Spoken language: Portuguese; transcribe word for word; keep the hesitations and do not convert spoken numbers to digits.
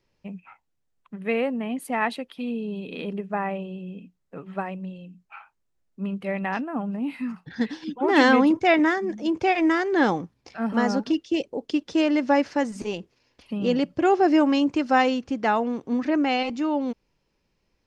Ver, né? Você acha que ele vai vai me, me internar? Não, né? Morro de Não, medo de internar, infecção. internar não. Mas o Aham, que que, o que que ele vai fazer? Ele sim. provavelmente vai te dar um, um remédio,